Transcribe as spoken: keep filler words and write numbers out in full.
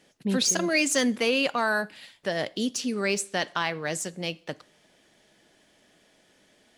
Me For too. some reason, they are the E T race that I resonate the